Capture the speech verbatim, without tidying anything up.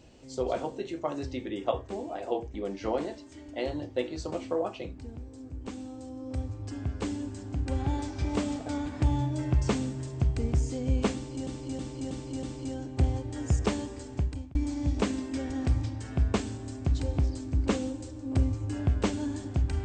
So I hope that you find this D V D helpful. I hope you enjoy it, and thank you so much for watching.